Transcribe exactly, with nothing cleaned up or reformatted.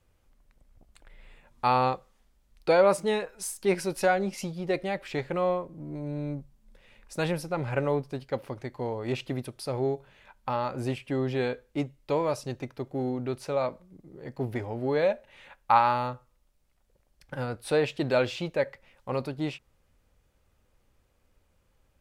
A to je vlastně z těch sociálních sítí tak nějak všechno. Snažím se tam hrnout teďka fakt jako ještě víc obsahu a zjišťuju, že i to vlastně TikToku docela jako vyhovuje. A co je ještě další, tak ono totiž